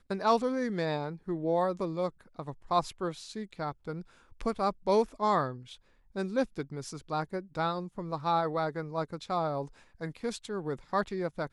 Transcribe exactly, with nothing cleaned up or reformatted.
An elderly man who wore the look of a prosperous sea captain put up both arms and lifted Missus Blackett down from the high wagon like a child and kissed her with hearty affection.